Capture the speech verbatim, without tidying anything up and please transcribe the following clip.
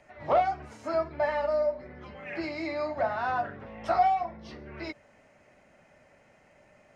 What's the matter with you? Feel right? Don't you feel